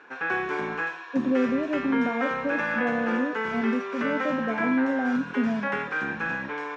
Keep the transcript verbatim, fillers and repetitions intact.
It will be written by Chris Bellamy and distributed by New Line Cinema.